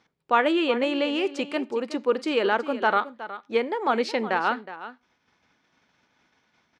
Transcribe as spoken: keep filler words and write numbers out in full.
பழைய எண்ணெயிலேயே சிக்கன் பொரிச்சு பொரிச்சு எல்லாருக்கும் தரான். என்ன மனுஷன்டா?